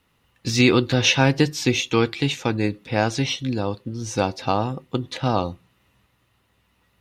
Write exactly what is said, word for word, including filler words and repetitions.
Sie unterscheidet sich deutlich von den persischen Lauten Sa-Ta und Ta.